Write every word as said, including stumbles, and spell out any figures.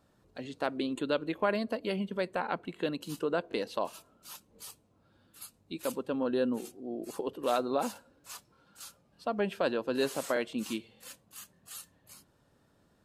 agitar bem aqui o W D quarenta e a gente vai estar tá aplicando aqui em toda a peça, ó. E acabou até molhando o outro lado lá. Só pra gente fazer, ó, fazer essa parte aqui.